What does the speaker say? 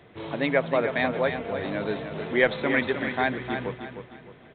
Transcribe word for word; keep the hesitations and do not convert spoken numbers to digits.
I think that's why the fans like it. You know, we have so many different kinds of people.